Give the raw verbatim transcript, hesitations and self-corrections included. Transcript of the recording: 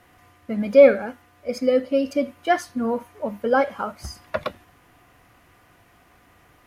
The Madeira is located just north of the lighthouse.